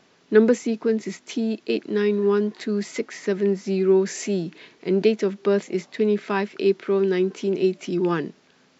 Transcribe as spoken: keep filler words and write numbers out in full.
Number sequence IS T eight nine one two six seven Zero C and Date of birth IS twenty five April nineteen Eighty One.